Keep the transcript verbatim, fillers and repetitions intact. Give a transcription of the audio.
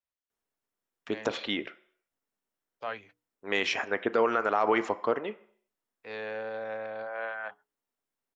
في ماشي. التفكير. طيب ماشي، احنا كده قلنا نلعبه ايه؟ فكرني. آه...